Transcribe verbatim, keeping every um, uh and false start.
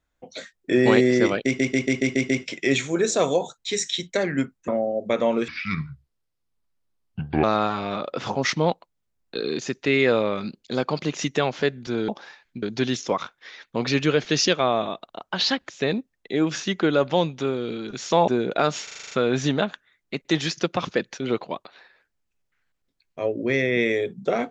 Oui, c'est Et, vrai. et, et, et, et- et- et je voulais savoir qu'est-ce qui t'a le dans, bah, dans le film. Bah, franchement, euh, c'était euh, la complexité en fait de, de, de l'histoire. Donc j'ai dû réfléchir à, à chaque scène et aussi que la bande de son de Hans Zimmer était juste parfaite, je crois. Ah ouais, d'accord.